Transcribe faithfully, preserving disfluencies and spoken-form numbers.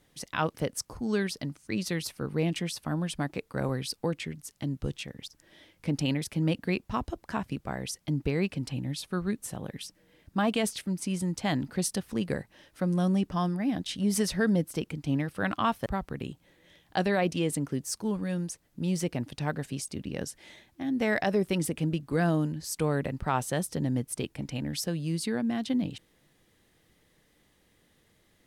outfits coolers and freezers for ranchers, farmers market growers, orchards, and butchers. Containers can make great pop-up coffee bars and berry containers for root cellars. My guest from Season ten, Krista Flieger from Lonely Palm Ranch, uses her Midstate container for an office property. Other ideas include schoolrooms, music and photography studios, and there are other things that can be grown, stored, and processed in a Midstate container, so use your imagination.